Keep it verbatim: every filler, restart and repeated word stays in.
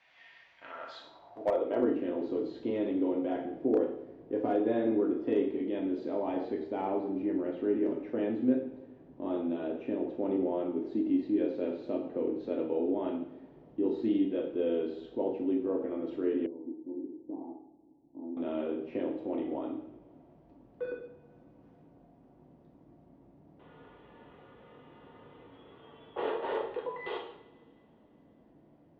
pass by the memory channel, so it's scanning, going back and forth. If I then were to take, again, this L I six thousand G M R S radio and transmit on uh, channel twenty-one with C T C S S subcode set of oh one, you'll see that the squelch will be broken on this radio is going to stop on uh, channel twenty-one.